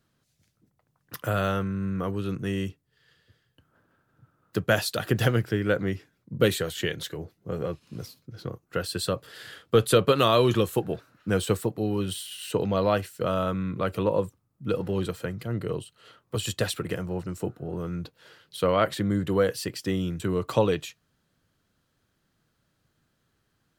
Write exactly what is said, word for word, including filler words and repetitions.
Um, I wasn't the the best academically. Let me basically I was shit in school. I, I, let's, let's not dress this up, but uh, but no, I always loved football. You know, so football was sort of my life. Um, like a lot of little boys, I think, and girls. I was just desperate to get involved in football, and so I actually moved away at sixteen to a college.